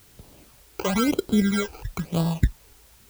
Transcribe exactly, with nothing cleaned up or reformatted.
Король и лев два.